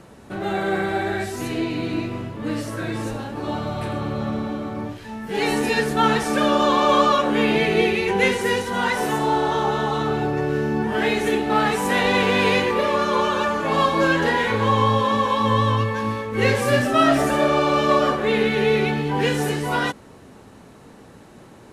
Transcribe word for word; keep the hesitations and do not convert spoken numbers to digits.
Mercy, whispers of love. This is my story, this is my song, praising my Savior all the day long. This is my story, this is my